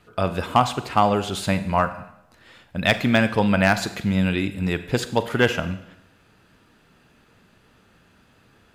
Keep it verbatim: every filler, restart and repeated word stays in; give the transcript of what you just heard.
of the Hospitallers of Saint Martin, an ecumenical monastic community in the Episcopal tradition